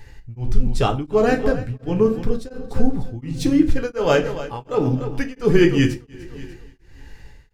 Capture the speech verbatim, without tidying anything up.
নতুন চালু করা একটা বিপণন প্রচার খুব হইচই ফেলে দেওয়ায় আমরা উত্তেজিত হয়ে গিয়েছি।